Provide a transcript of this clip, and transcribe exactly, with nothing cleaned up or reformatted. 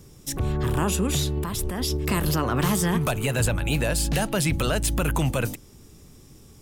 Arrosos, pastes, carns a la brasa, variades amanides, tapes i plats per compartir.